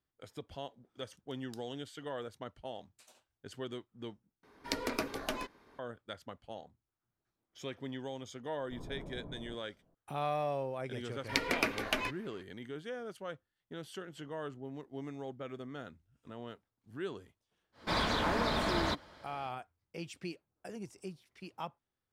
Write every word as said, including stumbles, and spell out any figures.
That's the palm. That's when you're rolling a cigar. That's my palm. It's where the the. That's my palm. So like when you're rolling a cigar, you take it and then you're like, oh, I get you. He goes, okay. That's my palm. Like, really? And he goes, yeah, that's why you know certain cigars when women roll better than men. And I went, really? I went to uh, H P. I think it's H P Up